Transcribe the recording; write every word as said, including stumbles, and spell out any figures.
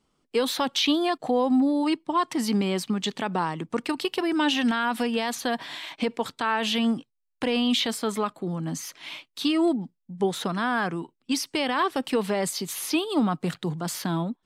eu só tinha como hipótese mesmo de trabalho, porque o que, que eu imaginava, e essa reportagem preenche essas lacunas, que o Bolsonaro esperava que houvesse sim uma perturbação